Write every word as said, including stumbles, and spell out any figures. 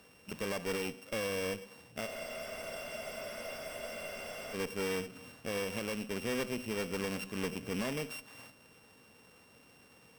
to collaborate uh, uh, with the uh, Hellenic Observatory here at the London School of Economics.